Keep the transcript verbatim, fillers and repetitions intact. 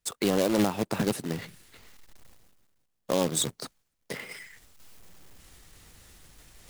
يعني انا اللي هحط حاجه في دماغي. اه بالظبط.